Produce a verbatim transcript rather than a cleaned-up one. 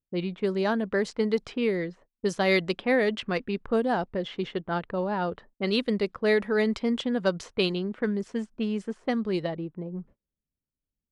Lady Juliana burst into tears, desired the carriage might be put up as she should not go out, and even declared her intention of abstaining from Missus D's assembly that evening.